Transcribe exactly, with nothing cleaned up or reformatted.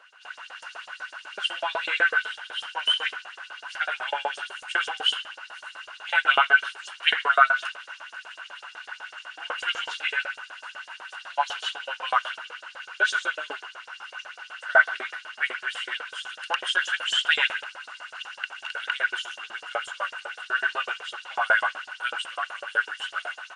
This is a new track we made this year. This is a twenty-six inch standard. Again, this is the new Guns dot com. Very limited supply on Guns dot com every style.